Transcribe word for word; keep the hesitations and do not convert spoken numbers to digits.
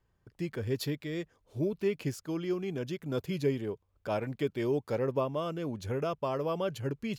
વ્યક્તિ કહે છે કે, હું તે ખિસકોલીઓની નજીક નથી જઈ રહ્યો કારણ કે તેઓ કરડવામાં અને ઉઝરડા પાડવામાં ઝડપી છે.